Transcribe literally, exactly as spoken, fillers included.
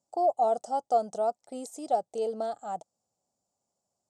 को अर्थतन्त्र कृषि र तेलमा आधारित